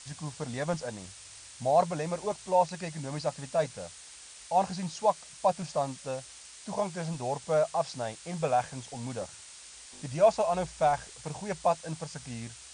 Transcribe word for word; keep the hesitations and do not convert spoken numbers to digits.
risiko vir lewens in nie, maar belemmer ook plaaslike ekonomiese aktiwiteite, aangesien swak padtoestande, toegang tussen dorpe afsny en beleggings ontmoedig. Die D A sal aanhou veg vir goeie padinfrastruktuur